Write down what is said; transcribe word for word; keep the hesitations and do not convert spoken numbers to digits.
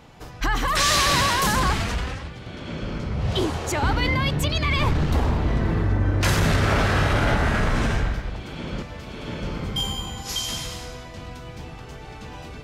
一兆分の一になる。